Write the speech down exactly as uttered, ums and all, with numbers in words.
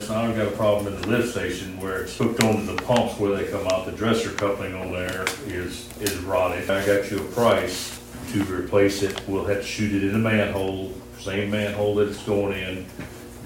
I've got a problem in the lift station where it's hooked onto the pumps where they come out. The dresser coupling on there is is rotted. I got you a price to replace it. We'll have to shoot it in a manhole, same manhole that it's going in.